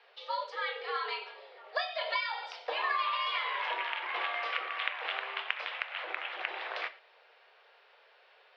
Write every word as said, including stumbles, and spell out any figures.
Full-time comic. Lift the belt. Give her a hand.